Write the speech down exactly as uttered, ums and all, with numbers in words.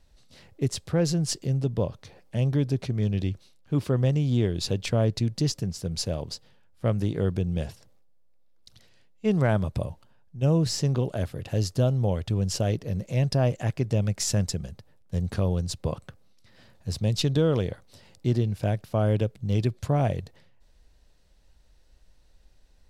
Its presence in the book angered the community, who for many years had tried to distance themselves from the urban myth. In Ramapo, no single effort has done more to incite an anti-academic sentiment than Cohen's book. As mentioned earlier, it in fact fired up Native pride